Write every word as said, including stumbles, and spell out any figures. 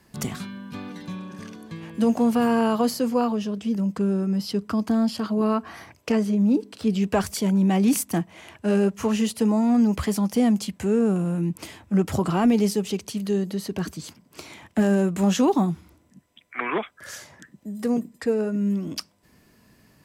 terre. Donc on va recevoir aujourd'hui donc euh, Monsieur Quentin Charrois-Kazemi, qui est du Parti animaliste, euh, pour justement nous présenter un petit peu euh, le programme et les objectifs de, de ce parti. Euh, bonjour. Bonjour. Donc, euh,